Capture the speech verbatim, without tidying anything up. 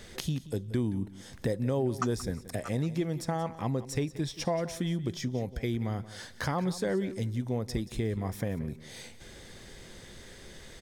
keep a dude that knows, listen, at any given time, I'm going to take this charge for you, but you're going to pay my commissary and you're going to take care of my family.